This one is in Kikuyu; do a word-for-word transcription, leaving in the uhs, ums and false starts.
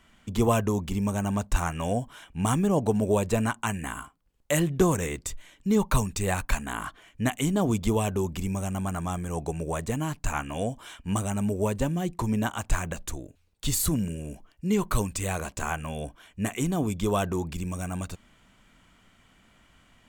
ingĩ wa andũ ngiri magana matano ma mĩrongo mũgwanja na ana. Eldoret nĩyo kaunti ya kana na ĩna ũingĩ wa andũ ngiri magana mana ma mĩrongo mũgwanja na atano magana mũgwanja ma ikũmi na atandatũ. Kisumu nĩyo kaunti ya gatano na ĩna ũingĩ wa andũ ngiri magana matatu